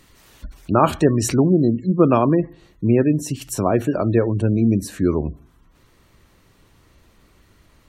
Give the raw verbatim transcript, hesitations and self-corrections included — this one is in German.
Nach der misslungenen Übernahme mehren sich Zweifel an der Unternehmensführung.